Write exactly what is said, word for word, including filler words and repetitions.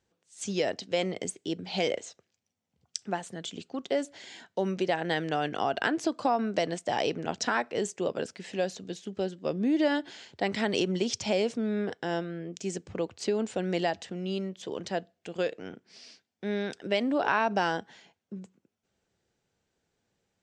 wenn es eben hell ist. Was natürlich gut ist, um wieder an einem neuen Ort anzukommen. Wenn es da eben noch Tag ist, du aber das Gefühl hast, du bist super, super müde, dann kann eben Licht helfen, ähm, diese Produktion von Melatonin zu unterdrücken. Wenn du aber